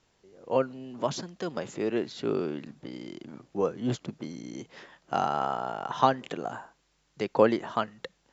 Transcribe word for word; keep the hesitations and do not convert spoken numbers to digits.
on Vasantham my favourite show will be were used to be uh Hunt lah they call it Hunt